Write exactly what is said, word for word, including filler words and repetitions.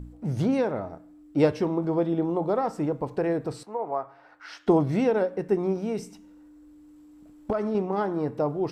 Вера, и о чем мы говорили много раз, и я повторяю это снова, что вера — это не есть понимание того,